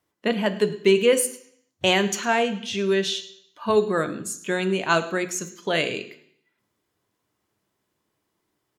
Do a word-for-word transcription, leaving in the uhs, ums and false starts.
that had the biggest anti-Jewish pogroms during the outbreaks of plague.